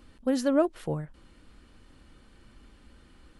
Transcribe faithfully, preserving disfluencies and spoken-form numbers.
What is the rope for?